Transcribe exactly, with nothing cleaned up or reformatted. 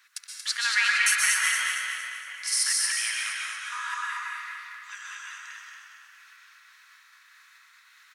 just going to read this slowly and soak it in.